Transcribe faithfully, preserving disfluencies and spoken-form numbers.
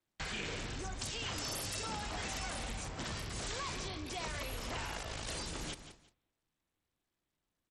Your team destroyed the turret! Legendary!